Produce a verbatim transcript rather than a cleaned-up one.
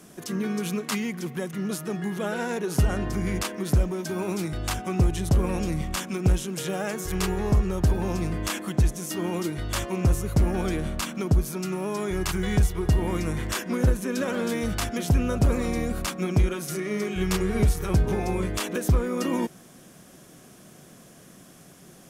Не нужно игры, блядь, мы с тобой разанты. Мы с тобой волны, он очень скромный, но нашим счастьем он наполнен. Хоть есть и ссоры, у нас их море, но будь со мною ты спокойно. Мы разделяли мечты на двоих, но не разделим мы с тобой. Дай свою руку.